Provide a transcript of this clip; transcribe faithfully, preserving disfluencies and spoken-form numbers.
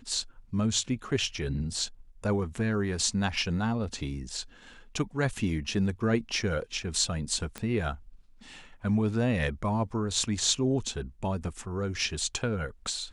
mostly Christians, there were various nationalities, took refuge in the great church of Saint Sophia, and were there barbarously slaughtered by the ferocious Turks.